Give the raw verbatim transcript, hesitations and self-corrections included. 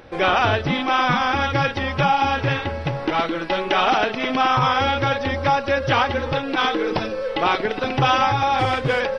ગંગાજીમાં ગજ ગાજ ગાગડતંગ ગાજીમાં ગજ ગાજ ચાગડતંગ નાગડતંગ બાગડતંગ બાગ